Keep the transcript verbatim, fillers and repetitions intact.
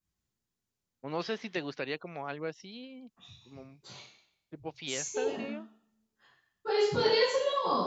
O no sé si te gustaría como algo así, como un tipo fiesta, diría yo. Sí, pues podría hacerlo